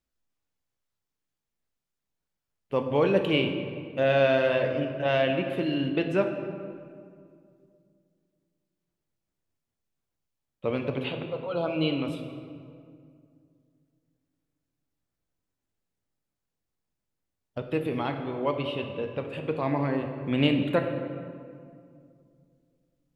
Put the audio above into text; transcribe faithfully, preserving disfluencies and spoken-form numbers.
طب بقول لك ايه، آه انت ليك في البيتزا؟ طب انت بتحب تاكلها منين مثلا؟ اتفق معاك وبشده. انت بتحب طعمها ايه منين بتاكل؟